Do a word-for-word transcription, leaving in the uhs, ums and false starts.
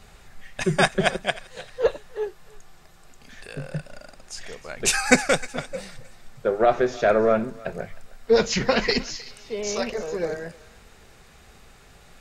uh, let's go back. The roughest Shadowrun ever. That's right. Suck it.